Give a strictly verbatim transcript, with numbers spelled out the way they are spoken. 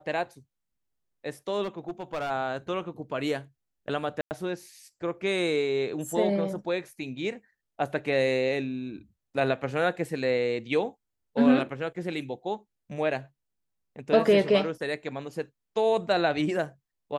Amaterasu. Es todo lo que ocupa para, todo lo que ocuparía. El Amaterasu es, creo que, un fuego que no se Sí. puede extinguir hasta que el, la, la persona que se le dio o la Ujú. persona que se le invocó muera. Ok, Entonces ok. Xizomaru estaría quemándose toda la vida o